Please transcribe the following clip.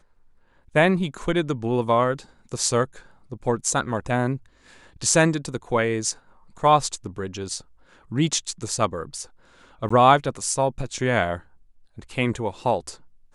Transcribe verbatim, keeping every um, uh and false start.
Then he quitted the boulevard, the Cirque, the Porte Saint-Martin, descended to the quays, crossed the bridges, reached the suburbs, arrived at the Salpêtrière, and came to a halt.